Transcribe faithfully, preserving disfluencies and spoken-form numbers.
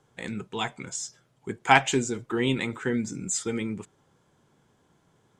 in the blackness, with patches of green and crimson swimming before.